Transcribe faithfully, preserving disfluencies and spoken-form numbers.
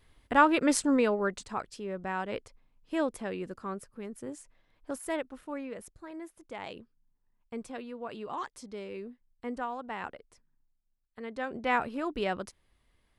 But I'll get Mister Millward to talk to you about it. He'll tell you the consequences. He'll set it before you as plain as the day, and tell you what you ought to do, and all about it. And I don't doubt he'll be able to